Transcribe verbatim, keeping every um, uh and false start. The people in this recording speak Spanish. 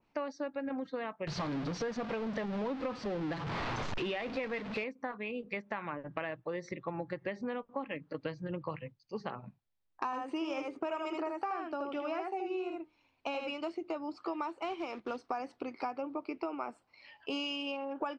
todo eso depende mucho de la persona. Entonces esa pregunta es muy profunda y hay que ver qué está bien y qué está mal para después decir como que estoy haciendo lo correcto, estoy haciendo lo incorrecto, tú sabes. Así es, pero mientras tanto yo voy a seguir eh, viendo si te busco más ejemplos para explicarte un poquito más. Y en cualquier